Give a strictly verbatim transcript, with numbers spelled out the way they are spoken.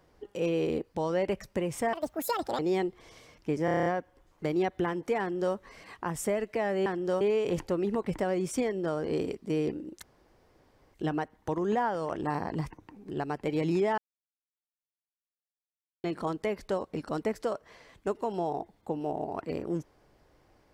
eh, poder expresar discusiones que venían, que ya venía planteando acerca de, de esto mismo que estaba diciendo, de, de la, por un lado la, la, la materialidad, el contexto, el contexto no como, como eh, un